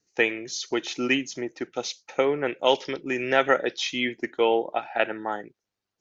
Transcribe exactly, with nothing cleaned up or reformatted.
things, which leads me to postpone and ultimately never achieve the goal I had in mind.